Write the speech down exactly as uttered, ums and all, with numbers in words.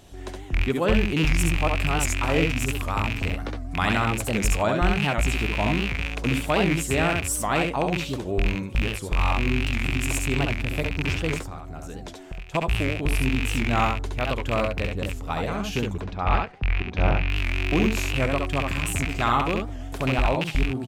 Wir wollen in diesem Podcast all diese Fragen klären. Mein Name ist Dennis Greumann, herzlich willkommen und ich freue mich sehr, zwei Augenchirurgen hier zu haben, die für dieses Thema die perfekten Gesprächspartner sind. Top-Fokus-Mediziner Herr Doktor Detlef Breyer, schönen guten Tag. Guten Tag. Und Herr Doktor Carsten Klave von der Augenchirurgie